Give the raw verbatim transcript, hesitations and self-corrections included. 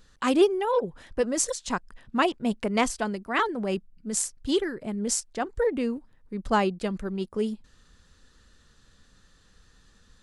I didn't know, but Missus Chuck might make a nest on the ground the way Miss Peter and Miss Jumper do," replied Jumper meekly.